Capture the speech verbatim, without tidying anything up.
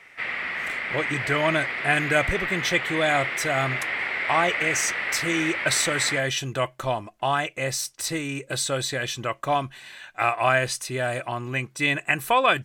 What you're doing it, and uh, people can check you out. Um, I S T association dot com. I S T association dot com. Uh, I S T A on LinkedIn, and follow